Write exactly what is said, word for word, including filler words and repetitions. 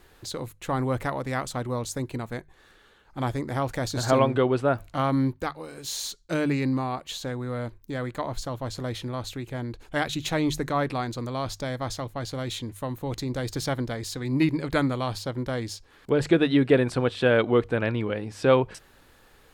sort of try and work out what the outside world's thinking of it. And I think the healthcare system... How long ago was that? Um, that was early in March. So we were, yeah, we got off self-isolation last weekend. They actually changed the guidelines on the last day of our self-isolation from fourteen days to seven days. So we needn't have done the last seven days. Well, it's good that you're getting so much uh, work done anyway. So